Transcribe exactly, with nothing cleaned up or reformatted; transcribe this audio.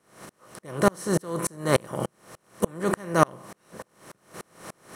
两到四周之内，我们就看到